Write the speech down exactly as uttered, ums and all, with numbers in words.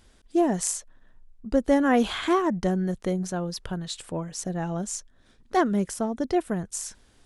"Yes, but then I had done the things I was punished for," said Alice. "That makes all the difference."